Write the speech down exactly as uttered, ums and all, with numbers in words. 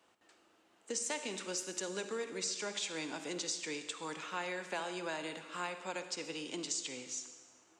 The second was the deliberate restructuring of industry toward higher value-added, high-productivity industries.